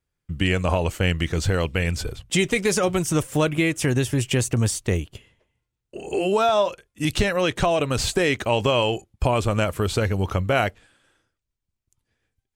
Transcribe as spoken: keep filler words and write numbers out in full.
be in the Hall of Fame because Harold Baines is. Do you think this opens to the floodgates, or this was just a mistake? Well, you can't really call it a mistake, although, pause on that for a second, we'll come back.